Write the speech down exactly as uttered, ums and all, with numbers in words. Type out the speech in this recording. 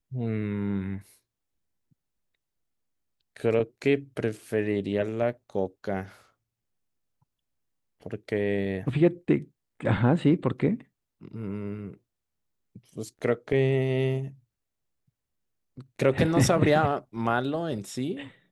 Mm, creo que preferiría la coca, porque Fíjate, ajá, sí, ¿por qué? mm, pues creo que creo que no sabría malo en sí,